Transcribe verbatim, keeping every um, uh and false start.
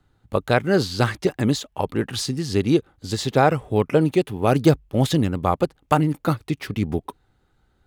بہٕ کرٕ نہٕ زانٛہہ تہ أمس آپریٹر سٕنٛد ذریعہ زٕ سٹار ہوٹلن کیُتھ واریاہ پونٛسہٕ ننہٕ باپت پنٕنۍ کانٛہہ تہ چھٹی بُک۔